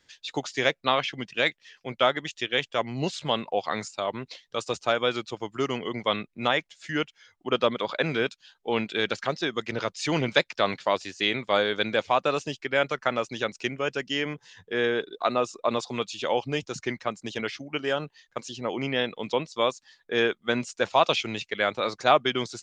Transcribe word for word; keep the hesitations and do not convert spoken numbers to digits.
Ich gucke es direkt nach, ich schuhe mir direkt und da gebe ich dir recht, da muss man auch Angst haben, dass das teilweise zur Verblödung irgendwann neigt, führt oder damit auch endet und äh, das kannst du über Generationen hinweg dann quasi sehen, weil wenn der Vater das nicht gelernt hat, kann das nicht ans Kind weitergeben, äh, anders, andersrum natürlich auch nicht, das Kind kann es nicht in der Schule lernen, kann es nicht in der Uni lernen und sonst was, äh, wenn es der Vater schon nicht gelernt hat, also klar, Bildungssystem